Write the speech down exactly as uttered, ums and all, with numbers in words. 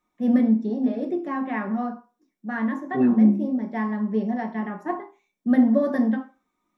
thì mình chỉ để ý tới cao trào thôi, và nó sẽ tác động đến khi mà Trà làm việc hay là Trà đọc sách á, mình vô tình trong